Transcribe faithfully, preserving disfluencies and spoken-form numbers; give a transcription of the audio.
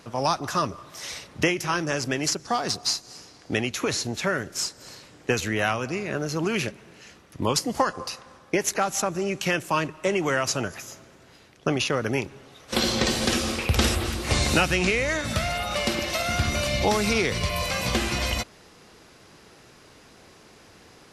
have a lot in common. Daytime has many surprises, many twists and turns. There's reality and there's illusion. But most important, it's got something you can't find anywhere else on Earth. Let me show you what I mean. Nothing here or here.